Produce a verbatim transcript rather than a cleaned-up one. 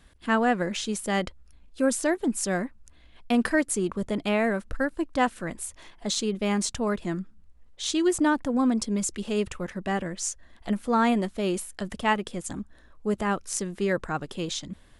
However, she said, "Your servant, sir," and curtsied with an air of perfect deference as she advanced toward him. She was not the woman to misbehave toward her betters, and fly in the face of the catechism without severe provocation.